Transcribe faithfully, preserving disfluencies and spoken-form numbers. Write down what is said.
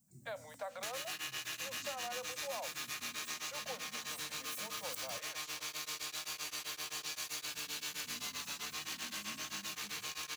É muita grana e o salário é muito alto. Eu consigo contornar isso?